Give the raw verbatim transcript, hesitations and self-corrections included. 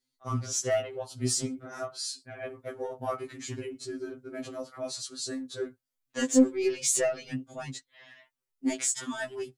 understanding what's missing, perhaps, and, and what might be contributing to the, the mental health crisis we're seeing too. That's a really salient point. Next time we